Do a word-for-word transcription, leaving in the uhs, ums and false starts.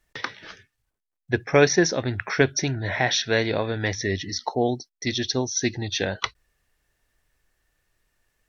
The process of encrypting the hash value of a message is called digital signature.